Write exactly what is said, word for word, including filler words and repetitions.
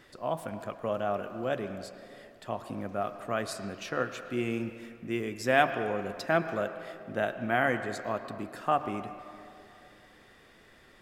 It's often brought out at weddings, talking about Christ and the church being the example or the template that marriages ought to be copied.